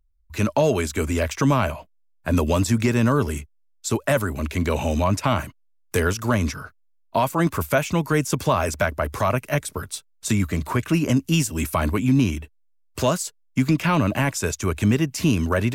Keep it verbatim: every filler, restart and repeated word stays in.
can always go the extra mile, and the ones who get in early so everyone can go home on time. There's Grainger, offering professional-grade supplies backed by product experts so you can quickly and easily find what you need. Plus, you can count on access to a committed team ready to